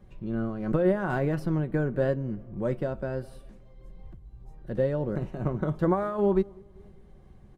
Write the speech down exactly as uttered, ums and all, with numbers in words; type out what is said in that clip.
You know, like I'm, but yeah, I guess I'm gonna go to bed and wake up as a day older. I don't know. Tomorrow will be